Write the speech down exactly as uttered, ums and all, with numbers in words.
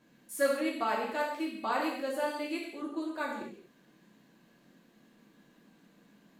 सगळी बारिकांतली बारीक गजाल लेगीत उरकून काडली.